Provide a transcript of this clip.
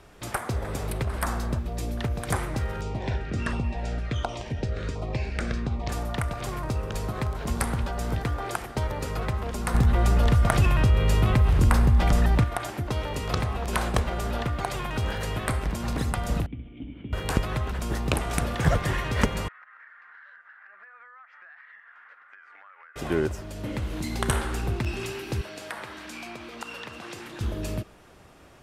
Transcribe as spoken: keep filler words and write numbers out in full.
Do it.